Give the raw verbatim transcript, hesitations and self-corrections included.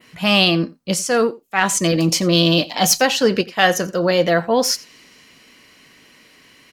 pain is so fascinating to me, especially because of the way their whole